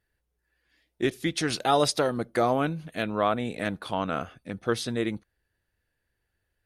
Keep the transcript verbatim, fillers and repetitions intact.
It features Alistair McGowan and Ronnie Ancona impersonating